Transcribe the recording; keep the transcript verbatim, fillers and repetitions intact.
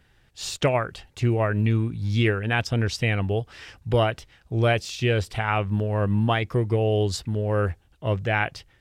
start to our new year, and that's understandable, but let's just have more micro goals, more of that